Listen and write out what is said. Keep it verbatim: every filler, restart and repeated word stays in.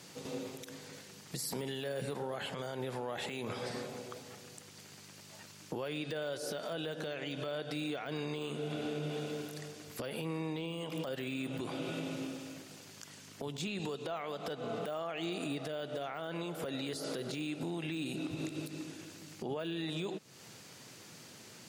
بسم الله الرحمن الرحيم وإذا سألك عبادي عني فإني قريب أجيب دعوة الداعي إذا دعاني فليستجيبوا لي وليؤمنوا